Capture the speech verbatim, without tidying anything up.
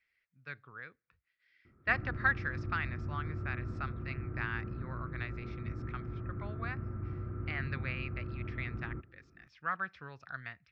the group, that departure is fine as long as that is something that your organization is comfortable with and the way that you transact business. Robert's rules are meant